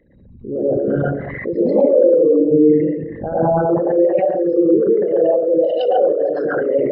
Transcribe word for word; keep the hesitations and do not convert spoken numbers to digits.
whatnot. It's a little weird. Um, and I got to really set up in the show that's not there.